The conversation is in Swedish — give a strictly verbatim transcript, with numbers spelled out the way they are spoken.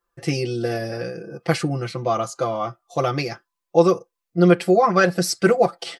till personer som bara ska hålla med. Och då, nummer två, vad är det för språk